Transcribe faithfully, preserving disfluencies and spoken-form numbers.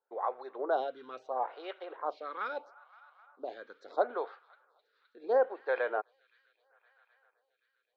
يعوضونها بمساحيق الحشرات؟ ما هذا التخلف؟ لا بد لنا